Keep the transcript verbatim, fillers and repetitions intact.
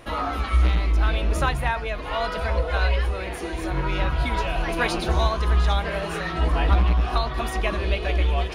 And I mean, besides that, we have all different uh, influences. I mean, we have huge inspirations from all different genres, and um, it all comes together to make like a unique